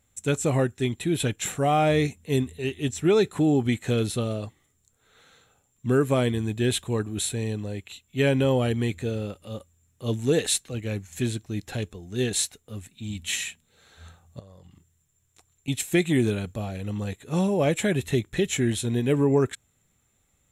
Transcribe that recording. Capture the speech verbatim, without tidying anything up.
that's the hard thing too, is I try, and it's really cool because uh, Mervine in the Discord was saying like, yeah, no, I make a, a, a list, like I physically type a list of each, um, each figure that I buy. And I'm like, oh, I try to take pictures and it never works.